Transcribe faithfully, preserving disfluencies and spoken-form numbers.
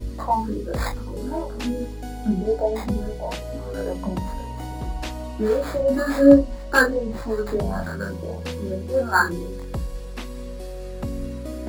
创立的时候，那可能很多公司广告的工程师，有一些就是刚进初进来的那种，也是蛮